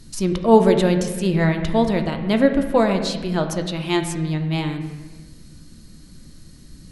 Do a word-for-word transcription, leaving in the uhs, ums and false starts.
seemed overjoyed to see her and told her that never before had she beheld such a handsome young man.